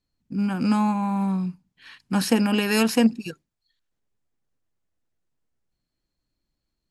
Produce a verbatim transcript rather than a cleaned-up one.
No, no, no sé, no le veo el sentido.